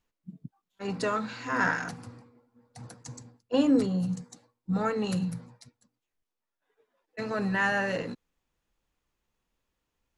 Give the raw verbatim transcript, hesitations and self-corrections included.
I don't have any money. Tengo nada de